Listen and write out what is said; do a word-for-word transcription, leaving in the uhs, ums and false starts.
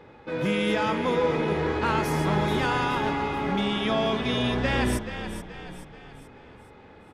E amor a sonhar, minha linda.